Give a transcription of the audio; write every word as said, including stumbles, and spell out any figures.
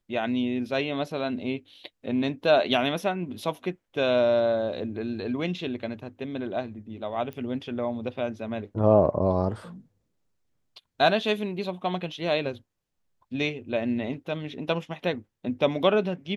يعني زي مثلا ايه، ان انت يعني مثلا صفقة آه، ال- ال- الونش اللي كانت هتتم للاهلي دي، لو عارف الونش اللي هو مدافع الزمالك. اه اه عارف. انا شايف ان دي صفقة ما كانش ليها اي لازمة. ليه؟ لان انت مش انت مش محتاجه، انت مجرد هتجيب